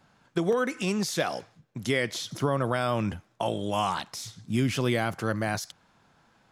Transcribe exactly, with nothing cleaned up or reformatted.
The word incel gets thrown around a lot, usually after a mass